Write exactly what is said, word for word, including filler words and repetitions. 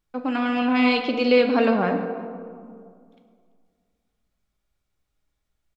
তখন আমার মনে হয় রেখে দিলে ভালো হয়।